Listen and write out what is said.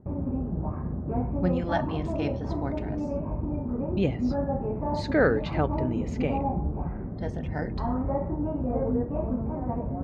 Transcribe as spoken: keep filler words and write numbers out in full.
When you let me escape this fortress. Yes. Scourge helped in the escape. Does it hurt?